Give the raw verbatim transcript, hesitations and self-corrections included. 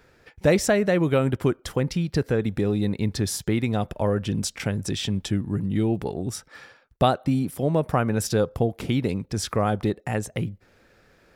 They say they were going to put twenty to thirty billion into speeding up Origin's transition to renewables, but the former Prime Minister Paul Keating described it as a